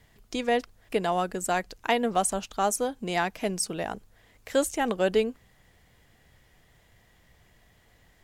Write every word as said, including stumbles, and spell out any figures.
die Welt, genauer gesagt eine Wasserstraße, näher kennenzulernen. Christian Rödding